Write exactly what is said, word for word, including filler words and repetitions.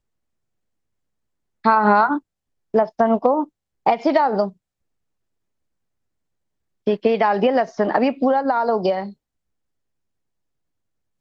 हाँ हाँ, लहसुन को ऐसे डाल दूं? ठीक है, ये डाल दिया लहसुन, अब ये पूरा लाल हो गया है।